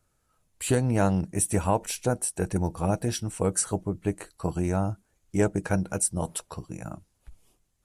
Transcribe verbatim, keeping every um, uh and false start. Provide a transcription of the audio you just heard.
Pjöngjang ist die Hauptstadt der Demokratischen Volksrepublik Korea, eher bekannt als Nordkorea.